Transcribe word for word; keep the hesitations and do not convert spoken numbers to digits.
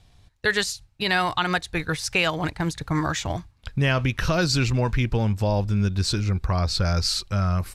They're just, you know, on a much bigger scale when it comes to commercial. Now, because there's more people involved in the decision process uh,